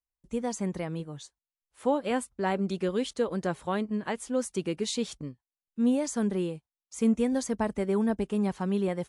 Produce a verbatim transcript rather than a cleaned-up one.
divertidas entre amigos. Vorerst bleiben die Gerüchte unter Freunden als lustige Geschichten. Mia sonríe, sintiéndose parte de una pequeña familia de